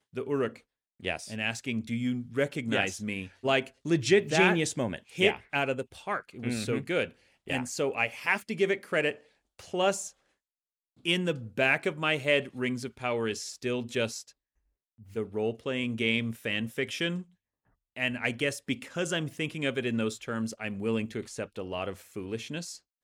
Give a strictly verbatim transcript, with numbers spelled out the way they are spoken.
the Uruk. Yes. And asking, do you recognize yes. me? Like, legit genius moment. Hit yeah. out of the park. It was mm-hmm. so good. Yeah. And so I have to give it credit. Plus, in the back of my head, Rings of Power is still just the role-playing game fan fiction. And I guess because I'm thinking of it in those terms, I'm willing to accept a lot of foolishness.